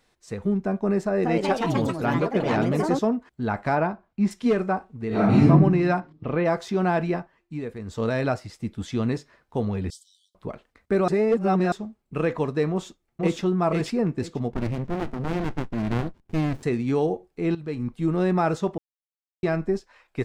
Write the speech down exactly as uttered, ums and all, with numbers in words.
se juntan con esa derecha, derecha y mostrando que realmente son la cara izquierda de la misma moneda, reaccionaria y defensora de las instituciones como el Estado actual. Pero hace eso, recordemos hechos más recientes, como por ejemplo la toma de la catedral que se dio el veintiuno de marzo por estudiantes que